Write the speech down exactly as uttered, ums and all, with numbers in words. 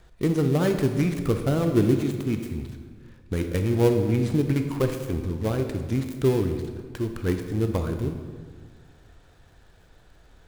In the light of these profound religious teachings, may anyone reasonably question the right of these stories to a place in the Bible?